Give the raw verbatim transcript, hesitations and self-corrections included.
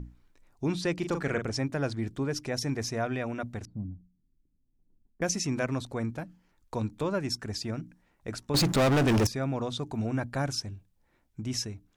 Un séquito que representa las virtudes que hacen deseable a una persona. Casi sin darnos cuenta, con toda discreción, Expósito habla del deseo amoroso como una cárcel. Dice,